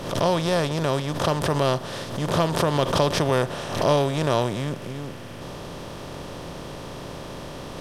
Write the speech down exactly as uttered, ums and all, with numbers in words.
oh yeah, you know, you come from a, you come from a culture where, oh, you know, you, you